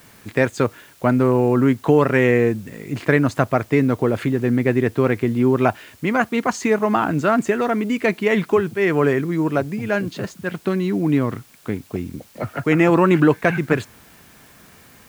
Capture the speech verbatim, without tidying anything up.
Il terzo, quando lui corre, il treno sta partendo con la figlia del megadirettore che gli urla mi, mi passi il romanzo, anzi allora mi dica chi è il colpevole, e lui urla Dylan Chesterton junior, quei, quei, quei neuroni bloccati per